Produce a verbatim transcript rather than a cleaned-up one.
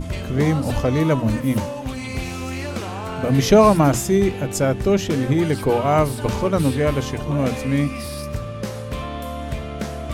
עקבים או חלילה מונעים. במישור המעשי, הצעתו של היא לקוראיו בכל הנוגע לשכנוע עצמי